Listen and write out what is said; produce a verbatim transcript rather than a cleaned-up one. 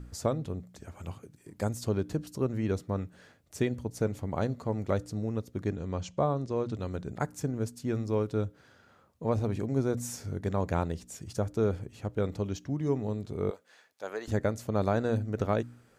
interessant und ja, waren noch ganz tolle Tipps drin, wie dass man zehn Prozent vom Einkommen gleich zum Monatsbeginn immer sparen sollte und damit in Aktien investieren sollte. Und was habe ich umgesetzt? Genau gar nichts. Ich dachte, ich habe ja ein tolles Studium und äh, da werde ich ja ganz von alleine mit reich.